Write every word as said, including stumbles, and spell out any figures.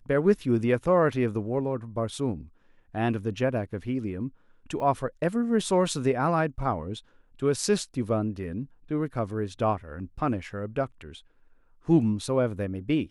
bear with you the authority of the warlord of Barsoom and of the Jeddak of Helium to offer every resource of the allied powers to assist Yuvan Din to recover his daughter and punish her abductors, whomsoever they may be.